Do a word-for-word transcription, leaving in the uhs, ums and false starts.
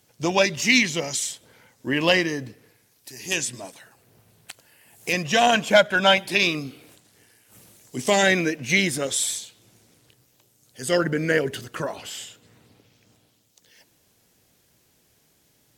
the way Jesus related to his mother. In John chapter nineteen, we find that Jesus has already been nailed to the cross.